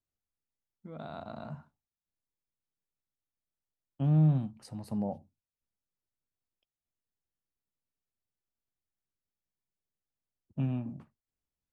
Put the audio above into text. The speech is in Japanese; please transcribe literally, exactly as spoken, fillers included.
うわー。うん、そもそも。うん。